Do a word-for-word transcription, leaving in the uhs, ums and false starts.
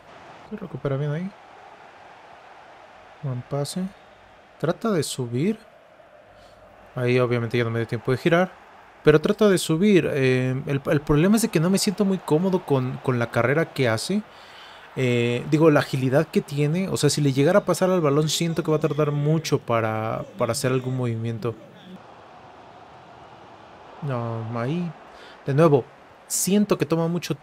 Se recupera bien ahí. Buen pase. Trata de subir. Ahí obviamente ya no me dio tiempo de girar. Pero trata de subir. Eh, el, el problema es de que no me siento muy cómodo con, con la carrera que hace. Eh, digo, la agilidad que tiene. O sea, si le llegara a pasar al balón, siento que va a tardar mucho para, para hacer algún movimiento. No, ahí. De nuevo, siento que toma mucho